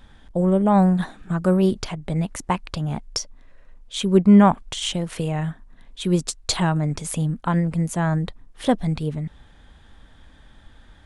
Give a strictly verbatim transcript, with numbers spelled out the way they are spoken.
All along, Marguerite had been expecting it. She would not show fear. She was determined to seem unconcerned, flippant even.